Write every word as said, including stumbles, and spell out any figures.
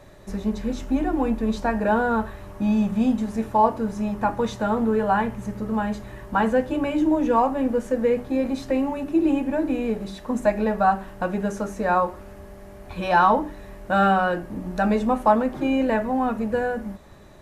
A gente respira muito o Instagram e vídeos e fotos e tá postando e likes e tudo mais. Mas aqui mesmo o jovem, você vê que eles têm um equilíbrio ali, eles conseguem levar a vida social real uh, da mesma forma que levam a vida